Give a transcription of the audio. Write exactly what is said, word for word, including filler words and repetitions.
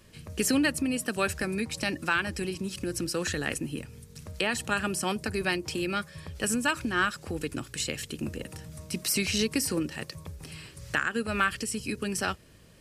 Gesundheitsminister Wolfgang Mückstein war natürlich nicht nur zum Socialisen hier. Er sprach am Sonntag über ein Thema, das uns auch nach Covid noch beschäftigen wird: die psychische Gesundheit. Darüber machte sich übrigens auch